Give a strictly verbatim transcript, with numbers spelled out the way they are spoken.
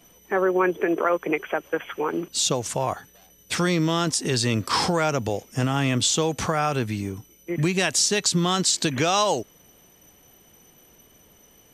Everyone's been broken except this one. So far. Three months is incredible, and I am so proud of you. We got six months to go.